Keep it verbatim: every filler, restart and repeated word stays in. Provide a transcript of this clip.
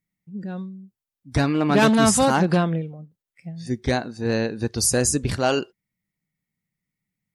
גם, גם למדת גם משחק? גם לעבוד וגם ללמוד. כן. וג, ו, ואת עושה את זה בכלל